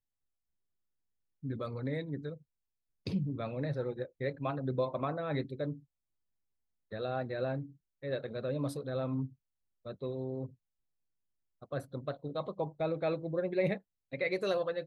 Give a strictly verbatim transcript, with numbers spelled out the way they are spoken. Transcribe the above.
dibangunin gitu, dibangunin suruh dia- kira kemana, dibawa kemana gitu kan, jalan-jalan, eh datang katanya masuk dalam batu apa tempat ku- apa ko- kalau kalau kuburan bilangnya. Nah, kayak gitulah pokoknya